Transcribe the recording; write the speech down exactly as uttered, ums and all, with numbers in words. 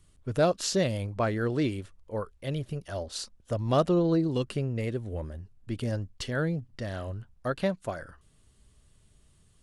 Without saying, by your leave, or anything else, the motherly-looking native woman began tearing down our campfire.